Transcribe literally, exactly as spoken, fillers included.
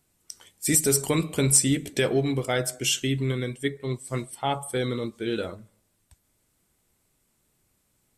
Sie ist das Grundprinzip der oben bereits beschriebenen Entwicklung von Farbfilmen und Bildern.